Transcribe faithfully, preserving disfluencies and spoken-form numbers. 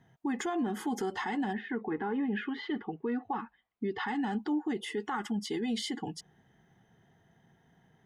为专门负责台南市轨道运输系统规划与台南都会区大众捷运系统